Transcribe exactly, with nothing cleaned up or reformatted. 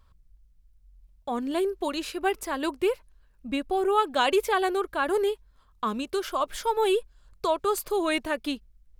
Online পরিষেবার চালকদের বেপরোয়া গাড়ি চালানোর কারণে আমি তো সবসময়ই তটস্থ হয়ে থাকি।